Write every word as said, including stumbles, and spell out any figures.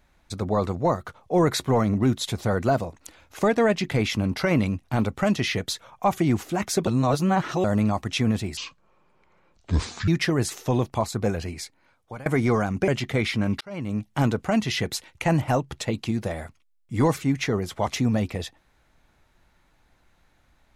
to the world of work or exploring routes to third level, further education and training and apprenticeships offer you flexible learning opportunities. The future is full of possibilities. Whatever your ambition, education and training and apprenticeships can help take you there. Your future is what you make it.